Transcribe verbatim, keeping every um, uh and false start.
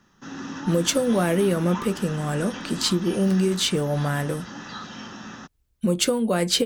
Mucungwa aryo ma pe kingolo kicibo umgi ociko malo. Mucungwa acel